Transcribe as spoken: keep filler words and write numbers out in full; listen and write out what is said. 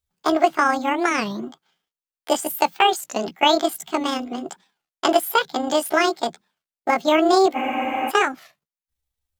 and with all your mind. This is the first and greatest commandment, and the second is like it, love your neighbor, self.